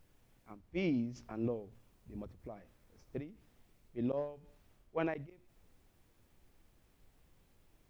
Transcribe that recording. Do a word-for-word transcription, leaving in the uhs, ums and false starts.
And peace and love, they multiply. Verse three, beloved, when I gave